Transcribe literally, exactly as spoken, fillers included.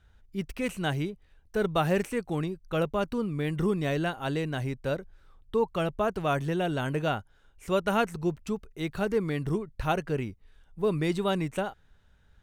इतकेच नाही, तर बाहेरचे कोणी कळपातून मेंढरू न्यायला आले नाही तर, तो कळपात वाढलेला लांडगा स्वतःच गुपचूप एखादे मेंढरू ठार करी व मेजवानीचा